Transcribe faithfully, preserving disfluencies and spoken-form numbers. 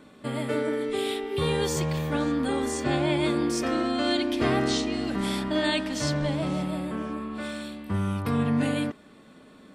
Music from those hands could catch you like a spell.